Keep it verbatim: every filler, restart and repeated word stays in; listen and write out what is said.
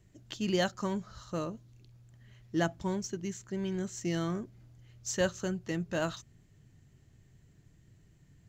qu'il y a contre la pensée de discrimination certaines personnes